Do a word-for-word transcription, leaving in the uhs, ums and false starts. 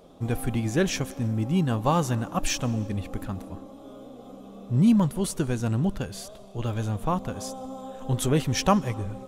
Und der für die Gesellschaft in Medina war seine Abstammung, die nicht bekannt war. Niemand wusste, wer seine Mutter ist oder wer sein Vater ist und zu welchem Stamm er gehört.